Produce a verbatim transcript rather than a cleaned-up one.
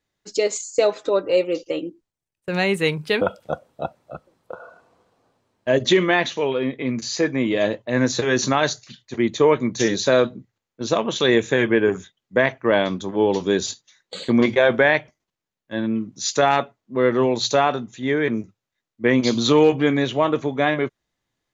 just self-taught everything. It's amazing. Jim? uh, Jim Maxwell in, in Sydney, uh, and it's, it's nice to be talking to you. So there's obviously a fair bit of background to all of this. Can we go back and start where it all started for you in being absorbed in this wonderful game of